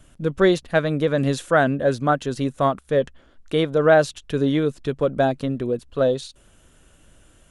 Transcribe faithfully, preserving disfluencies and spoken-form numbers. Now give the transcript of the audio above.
The priest, having given his friend as much as he thought fit, gave the rest to the youth to put back into its place.